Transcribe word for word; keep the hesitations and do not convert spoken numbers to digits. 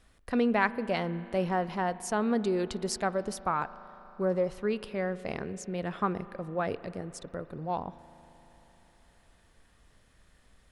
Coming back again, they had had some ado to discover the spot where their three caravans made a hummock of white against a broken wall.